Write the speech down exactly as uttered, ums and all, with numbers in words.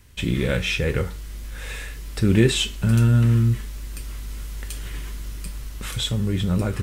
uh, shader to this. Um, for some reason I like the